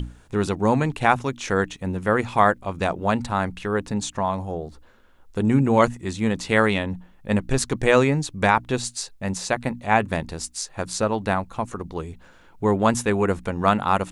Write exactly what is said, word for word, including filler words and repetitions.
There is a Roman Catholic Church in the very heart of that one-time Puritan stronghold. The New North is Unitarian, and Episcopalians, Baptists, and Second Adventists have settled down comfortably, where once they would have been run out of